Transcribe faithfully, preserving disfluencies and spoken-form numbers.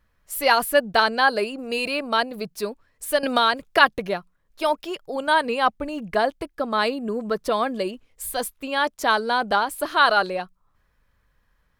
ਸਿਆਸਤਦਾਨਾਂ ਲਈ ਮੇਰੇ ਮਨ ਵਿਚੋਂ ਸਨਮਾਨ ਘਟ ਗਿਆ ਕਿਉਂਕਿ ਉਨ੍ਹਾਂ ਨੇ ਆਪਣੀ ਗ਼ਲਤ ਕਮਾਈ ਨੂੰ ਬਚਾਉਣ ਲਈ ਸਸਤੀਆਂ ਚਾਲਾਂ ਦਾ ਸਹਾਰਾ ਲਿਆ।